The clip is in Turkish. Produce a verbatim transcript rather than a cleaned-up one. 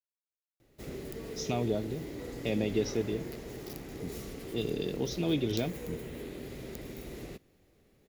Sınav geldi. E M G S diye. Ee, o sınava gireceğim.